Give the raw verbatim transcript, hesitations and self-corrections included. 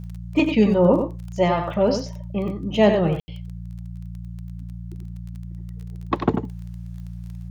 Did you know they are closed in January?